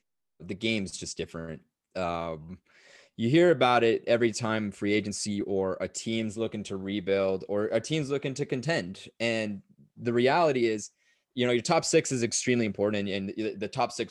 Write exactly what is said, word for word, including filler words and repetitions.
the game's just different. Um, you hear about it every time free agency or a team's looking to rebuild or a team's looking to contend. And the reality is, you know, your top six is extremely important, and the top six